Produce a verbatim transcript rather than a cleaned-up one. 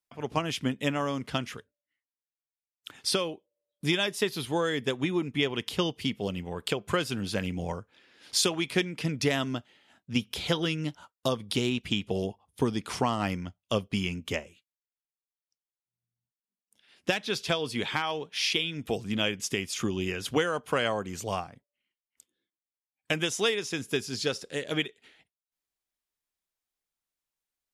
capital punishment in our own country. So the United States was worried that we wouldn't be able to kill people anymore, kill prisoners anymore. So we couldn't condemn the killing of gay people for the crime of being gay. That just tells you how shameful the United States truly is, where our priorities lie. And this latest instance is just, I mean,